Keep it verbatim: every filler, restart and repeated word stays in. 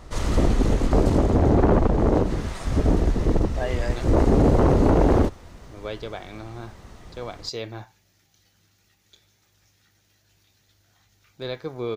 Đây đây. Mình quay cho bạn luôn ha, cho các bạn xem ha. Đây là cái vườn